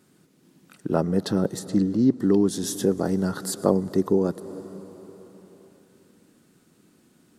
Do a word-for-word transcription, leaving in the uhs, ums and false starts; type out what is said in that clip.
Lametta ist die liebloseste Weihnachtsbaumdekoration.